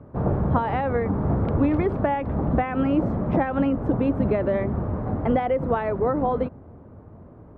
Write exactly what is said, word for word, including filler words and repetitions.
However, we respect families traveling to be together, and that is why we're holding